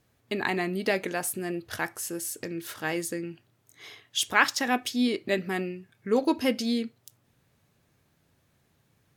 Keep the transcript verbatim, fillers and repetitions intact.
in einer niedergelassenen Praxis in Freising. Sprachtherapie nennt man Logopädie.